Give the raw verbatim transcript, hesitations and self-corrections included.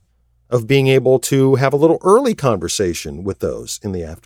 of being able to have a little early conversation with those in the afternoon.